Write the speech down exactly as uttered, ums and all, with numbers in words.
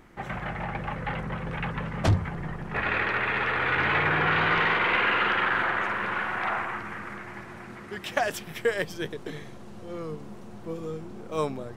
The cats are crazy. Oh, oh my